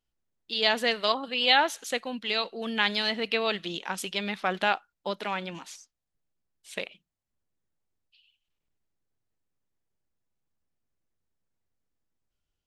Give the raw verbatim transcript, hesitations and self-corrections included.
Y hace dos días se cumplió un año desde que volví, así que me falta otro año más. Sí.